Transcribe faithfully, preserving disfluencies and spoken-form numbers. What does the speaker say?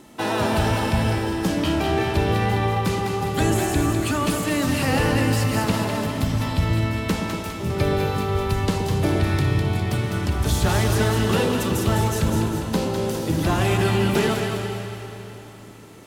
Scheitern bringt uns weiter, in Leiden wird